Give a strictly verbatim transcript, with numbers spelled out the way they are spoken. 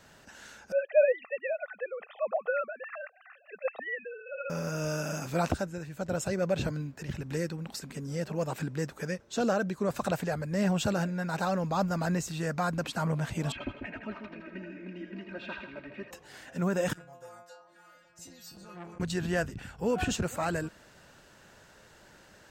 في الاعتقاد في فترة صعيبة برشا من تاريخ البلاد ونقص الإمكانيات والوضع في البلاد وكذا. إن شاء الله ربي يكون وفقنا في اللي عملناه، وإن شاء الله نتعاونوا بعضنا مع الناس اللي جاية بعدنا باش نعملوا ما خير إن شاء الله. أنا قلت من اللي ترشحت المرة اللي فاتت إنه هذا آخر مدير رياضي هو باش يشرف على